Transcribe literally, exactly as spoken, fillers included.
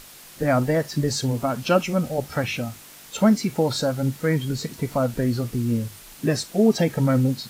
They are there to listen without judgment or pressure, twenty-four seven, three hundred sixty-five days of the year. Let's all take a moment